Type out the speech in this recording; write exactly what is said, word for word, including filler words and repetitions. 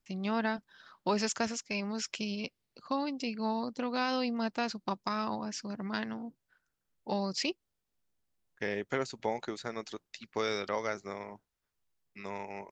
señora, o esos casos que vimos que joven llegó drogado y mata a su papá o a su hermano, o sí, Ok, pero supongo que usan otro tipo de drogas, no, no,